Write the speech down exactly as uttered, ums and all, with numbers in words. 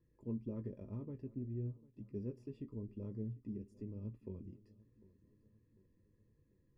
Grundlage erarbeiteten wir die gesetzliche Grundlage, die jetzt dem Rat vorliegt.